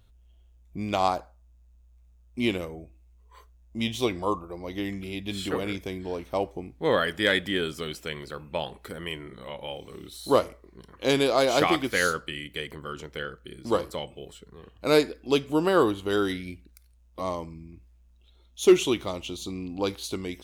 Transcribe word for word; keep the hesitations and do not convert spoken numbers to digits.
not, you know, you just, like, murdered him. Like, he didn't sure. do anything to, like, help him. Well, right. The idea is those things are bunk. I mean, all those... Right. You know, and it, I, I think it's... therapy, gay conversion therapy. Is, right. It's all bullshit. Yeah. And I... Like, Romero is very um, socially conscious and likes to make